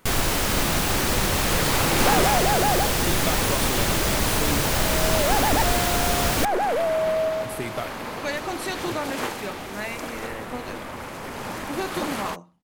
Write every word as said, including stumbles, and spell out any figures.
Feedback. Bem, aconteceu tudo ao mesmo tempo, não é? Correu tudo mal.